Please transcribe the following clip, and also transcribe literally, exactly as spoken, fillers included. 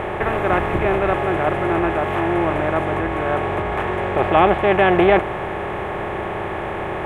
मैं कराची के अंदर अपना घर बनाना चाहता हूँ और मेरा बजट जो है तो इस्लाम स्टेट एंड डियर